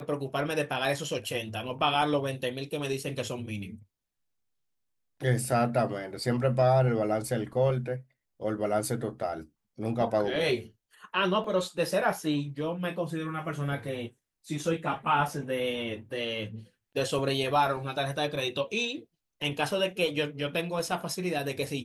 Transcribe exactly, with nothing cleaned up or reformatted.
preocuparme de pagar esos ochenta, no pagar los veinte mil que me dicen que son mínimos. Exactamente, siempre pagar el balance del corte o el balance total. Nunca Ok. pago más. Ah, no, pero de ser así, yo me considero una persona que sí soy capaz de, de, de sobrellevar una tarjeta de crédito y en caso de que yo, yo tengo esa facilidad de que si